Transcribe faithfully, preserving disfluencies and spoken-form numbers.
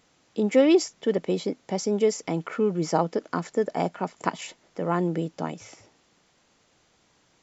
injuries to the patient passengers and crew resulted after the aircraft touched the runway twice